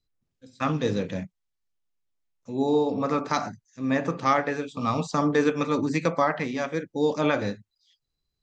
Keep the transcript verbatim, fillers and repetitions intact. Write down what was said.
सम desert है वो, मतलब था। मैं तो थार डेजर्ट सुना हूँ, सम डेजर्ट मतलब उसी का पार्ट है या फिर वो अलग है?